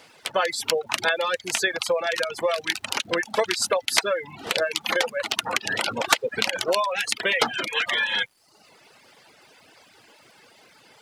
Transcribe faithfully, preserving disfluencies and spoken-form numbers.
baseball, and I can see the tornado as well. We we probably stop soon and film it. I'm not stopping it. Whoa, that's big.